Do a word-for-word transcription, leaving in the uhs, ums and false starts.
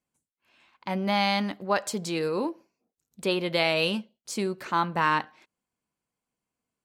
And then what to do day to day to combat